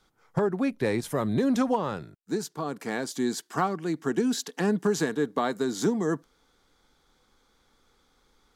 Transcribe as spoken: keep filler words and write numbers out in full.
Heard weekdays from noon to one. This podcast is proudly produced and presented by the Zoomer